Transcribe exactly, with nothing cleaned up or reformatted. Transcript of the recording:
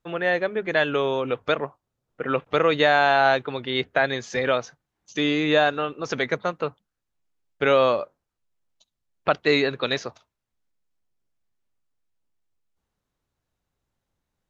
moneda de cambio, que eran lo- los perros. Pero los perros ya como que están en ceros. Sí, ya no, no se pescan tanto. Pero parte con eso.